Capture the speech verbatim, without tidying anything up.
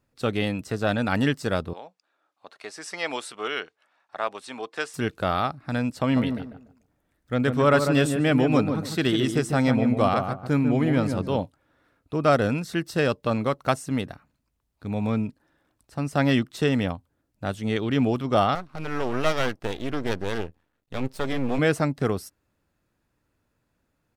적인 제자는 아닐지라도 어떻게 스승의 모습을 알아보지 못했을까 하는 점입니다. 그런데 부활하신 예수님의 몸은 확실히 이 세상의 몸과 같은 몸이면서도 또 다른 실체였던 것 같습니다. 그 몸은 천상의 육체이며 나중에 우리 모두가 하늘로 올라갈 때 이루게 될 영적인 몸의 상태로서